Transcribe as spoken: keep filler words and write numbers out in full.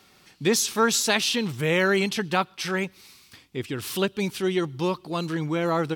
This first session, very introductory. If you're flipping through your book, wondering where are the